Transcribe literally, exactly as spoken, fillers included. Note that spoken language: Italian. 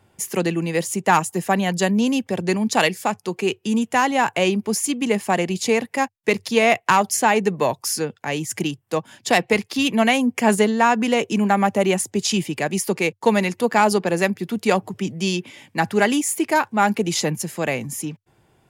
Ministro dell'Università Stefania Giannini per denunciare il fatto che in Italia è impossibile fare ricerca per chi è outside the box, hai scritto, cioè per chi non è incasellabile in una materia specifica, visto che, come nel tuo caso, per esempio, tu ti occupi di naturalistica ma anche di scienze forensi.